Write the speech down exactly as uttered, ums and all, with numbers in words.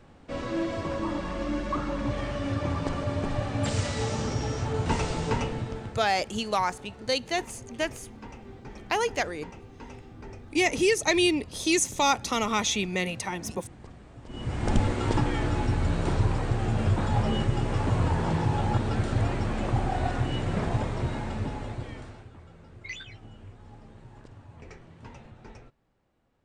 But he lost. Like, that's, that's, I like that read. Yeah, he's, I mean, he's fought Tanahashi many times before.